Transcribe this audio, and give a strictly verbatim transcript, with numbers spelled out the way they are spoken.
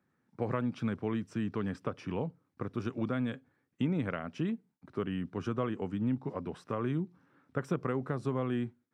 pohraničnej polícii to nestačilo, pretože údajne iní hráči, ktorí požiadali o výnimku a dostali ju, tak sa preukazovali